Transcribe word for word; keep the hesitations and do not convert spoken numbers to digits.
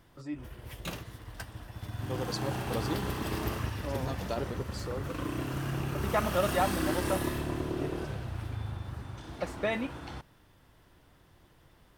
برازيل. اللغة الرسمية في البرازيل؟ أنا كنت عارف إجابة السؤال ده. هديك يا عم خيارات يا عم، الموضوع سهل. أسباني